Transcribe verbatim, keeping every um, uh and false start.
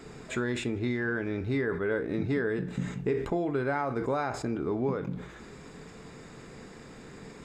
Restoration here and in here, but in here it, it pulled it out of the glass into the wood.